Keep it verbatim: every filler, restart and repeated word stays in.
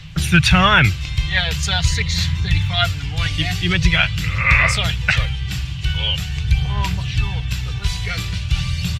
What's the time? Yeah, it's uh, six thirty-five in the morning. You, you meant to go. Oh, sorry, sorry. Oh. Oh, I'm not sure, but let's go.